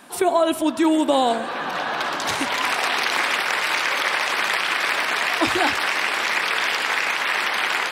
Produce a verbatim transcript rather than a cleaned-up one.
Für Alfred Joda.